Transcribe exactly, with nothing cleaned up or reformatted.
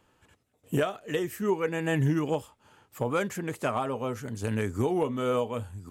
Ja, Leif Huren en Hurer verwünschen ich der alleröch en senne goe Möre,